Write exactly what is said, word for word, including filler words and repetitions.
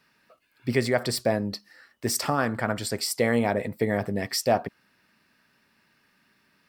because you have to spend this time kind of just like staring at it and figuring out the next step.